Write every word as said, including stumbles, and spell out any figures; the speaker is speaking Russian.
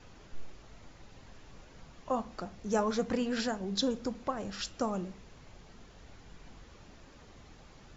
okko я уже приезжал джой тупая что ли